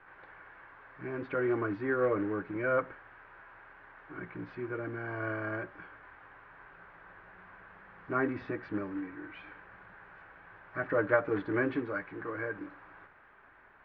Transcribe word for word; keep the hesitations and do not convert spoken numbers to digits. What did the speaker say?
And starting on my zero and working up, I can see that I'm at ninety-six millimeters. After I've got those dimensions, I can go ahead and